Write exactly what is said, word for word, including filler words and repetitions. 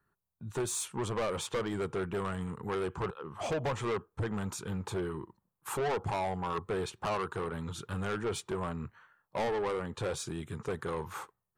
this was about a study that they're doing where they put a whole bunch of their pigments into fluoropolymer-based powder coatings, and they're just doing all the weathering tests that you can think of